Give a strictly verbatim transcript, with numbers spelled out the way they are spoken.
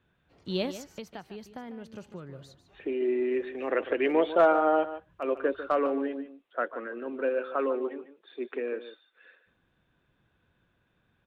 Y es esta fiesta en nuestros pueblos. Si, si nos referimos a, a lo que es Halloween, o sea, con el nombre de Halloween, sí que es